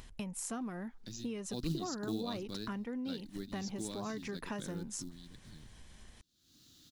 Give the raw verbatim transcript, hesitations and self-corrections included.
In summer, he is a purer white underneath than his larger cousins.